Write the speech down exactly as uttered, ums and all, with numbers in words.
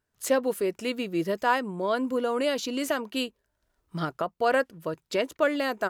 त्या बुफेंतली विविधताय मनभुलोवणी आशिल्ली सामकी. म्हाका परत वचचेंच पडलें आतां.